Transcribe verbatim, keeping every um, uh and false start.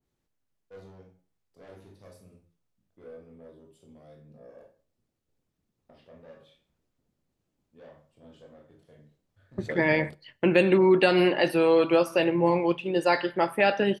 Also drei, vier Tassen gehören immer so zu meinen äh, Standard, ja, zu meinem Standardgetränk. Okay. Und wenn du dann, also du hast deine Morgenroutine, sag ich mal, fertig,